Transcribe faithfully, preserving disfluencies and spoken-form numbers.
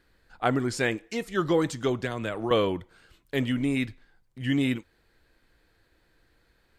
I'm really saying if you're going to go down that road and you need you need